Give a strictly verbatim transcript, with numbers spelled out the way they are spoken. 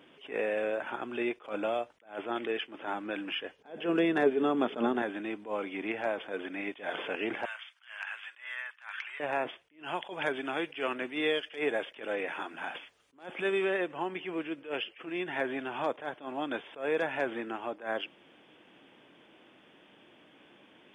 حمل کالا بعضا بهش متحمل میشه. از جمله این هزینه‌ها مثلا هزینه بارگیری هست، هزینه جرثقیل هست، هزینه تخلیه هست. اینها خب هزینه‌های جانبی غیر از کرایه حمل هست. مطلبی و ابهامی که وجود داشت چون این هزینه‌ها تحت عنوان سایر هزینه‌ها در